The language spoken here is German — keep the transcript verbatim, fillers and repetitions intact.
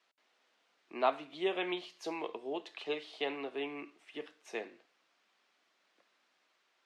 Navigiere mich zum Rotkelchenring vierzehn!